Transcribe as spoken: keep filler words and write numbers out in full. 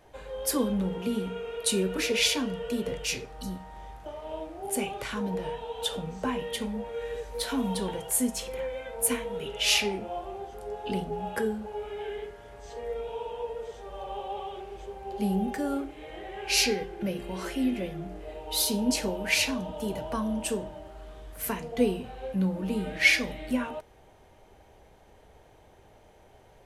做奴隶绝不是上帝的旨意，在他们的崇拜中创作了自己的赞美诗、灵歌。灵歌是美国黑人寻求上帝的帮助，反对奴隶受压迫。